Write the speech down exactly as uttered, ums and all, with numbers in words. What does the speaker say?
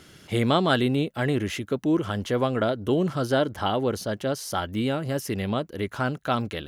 हेमा मालिनी आनी ऋषि कपूर हांचे वांगडा दोन हजार धा वर्साच्या सादियाँ ह्या सिनेमांत रेखान काम केलें.